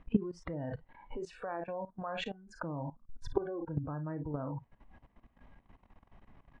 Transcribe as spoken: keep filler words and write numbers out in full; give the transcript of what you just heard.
He was dead, his fragile Martian skull split open by my blow.